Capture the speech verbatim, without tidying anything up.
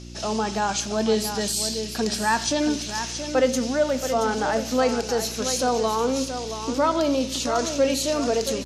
Oh my gosh, what is this contraption? But it's really fun. I've played with this for so long. You probably need to charge pretty soon, but it's